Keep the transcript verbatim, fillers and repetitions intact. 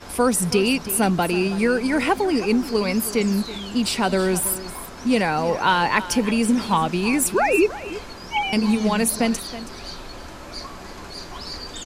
first date somebody, you're you're heavily influenced in each other's, you know, uh, activities and hobbies, right? And you want to spend